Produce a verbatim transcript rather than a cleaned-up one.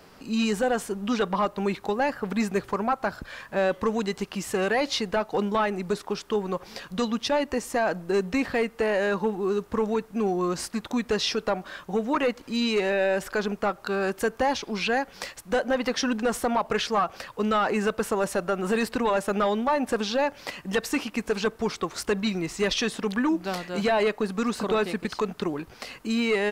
І зараз дуже багато моїх колег в різних форматах проводять якісь речі, так, онлайн і безкоштовно. Долучайтеся, дихайте, проводь, ну, слідкуйте, що там говорять. І, скажімо так, це теж уже, навіть якщо людина сама прийшла вона і записалася, зареєструвалася на онлайн, це вже для психіки це вже поштовх, стабільність. Я щось роблю, да, да. я якось беру ситуацію під контроль. І